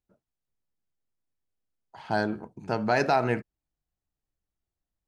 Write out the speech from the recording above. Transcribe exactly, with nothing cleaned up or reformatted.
حلو. طب بعيد عن